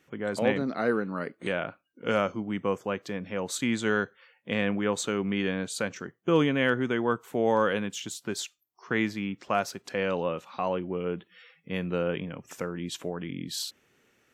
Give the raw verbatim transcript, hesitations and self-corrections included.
the guy's Alden name. Alden Ehrenreich. Yeah, uh, who we both liked in Hail Caesar. And we also meet an eccentric billionaire who they work for. And it's just this crazy classic tale of Hollywood in the, you know, thirties, forties.